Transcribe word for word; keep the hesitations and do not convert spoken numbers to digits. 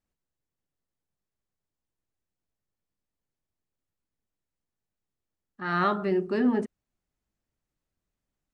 हाँ बिल्कुल, मुझे